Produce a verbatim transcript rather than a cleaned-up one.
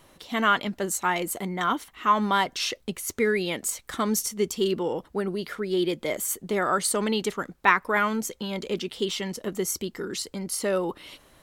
cannot emphasize enough how much experience comes to the table when we created this. There are so many different backgrounds and educations of the speakers, and so